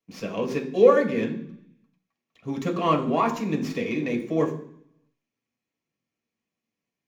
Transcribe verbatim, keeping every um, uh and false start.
themselves. And Oregon, who took on Washington State in a four